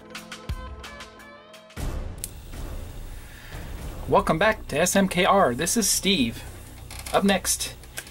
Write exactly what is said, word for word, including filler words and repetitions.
Welcome back to S M K R. This is Steve. Up next,